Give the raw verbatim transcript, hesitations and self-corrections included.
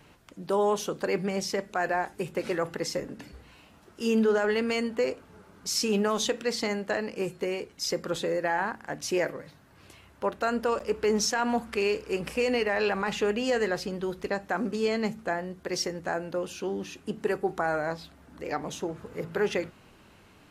dos o tres meses para este, que los presenten. Indudablemente, si no se presentan, este, se procederá al cierre. Por tanto, eh, pensamos que en general la mayoría de las industrias también están presentando sus y preocupadas, digamos, sus eh, proyectos.